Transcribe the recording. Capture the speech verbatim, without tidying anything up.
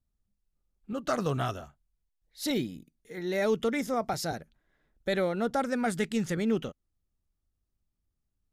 No tardo nada. Sí, le autorizo a pasar, pero no tarde más de quince minutos.